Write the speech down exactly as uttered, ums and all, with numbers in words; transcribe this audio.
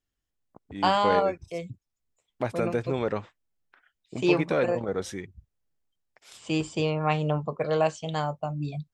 Y Ah, pues ok. Bueno, un bastantes poco, números, un sí, un poquito poco, de re- números, sí. sí, sí, me imagino un poco relacionado también.